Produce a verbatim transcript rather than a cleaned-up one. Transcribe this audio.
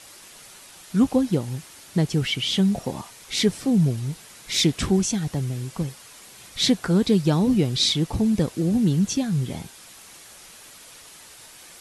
如果有，那就是生活，是父母，是初夏的玫瑰，是隔着遥远时空的无名匠人。